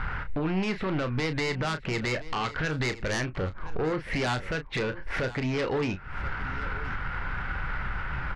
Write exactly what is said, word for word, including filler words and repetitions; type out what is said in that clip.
उन्नीस सौ नब्बे दे दहाके दे आखिर दे परैंत ओह सियासत च सक्रिय होई।